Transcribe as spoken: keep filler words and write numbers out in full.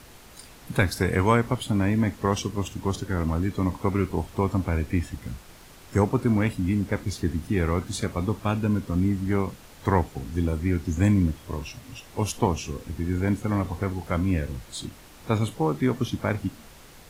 Κοιτάξτε, εγώ έπαψα να είμαι εκπρόσωπος του Κώστα Καραμανλή τον Οκτώβριο του οκτώ όταν παραιτήθηκα. Και όποτε μου έχει γίνει κάποια σχετική ερώτηση, απαντώ πάντα με τον ίδιο τρόπο, δηλαδή ότι δεν είμαι εκπρόσωπος. Ωστόσο, επειδή δεν θέλω να αποφεύγω καμία ερώτηση, θα σας πω ότι όπως υπάρχει